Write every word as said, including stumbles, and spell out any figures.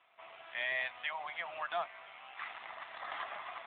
and see what we get when we're done.